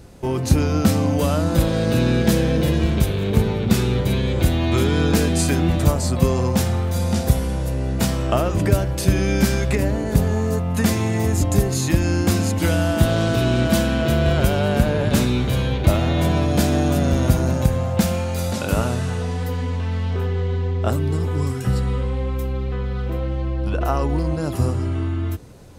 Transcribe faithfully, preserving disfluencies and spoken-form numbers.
之外 but it's impossible. I've got to get these dishes dry. I, I, I'm not worried that I will never